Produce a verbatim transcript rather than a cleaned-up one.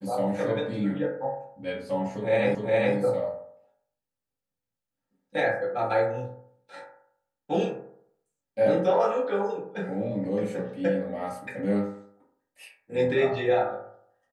Só um chopinho. Bebe só um chopinho. É, é, então. Só. É, foi papai um. Um? É. Não toma nunca um. Um, dois chopinhos no máximo, entendeu? Não entendi. Ah,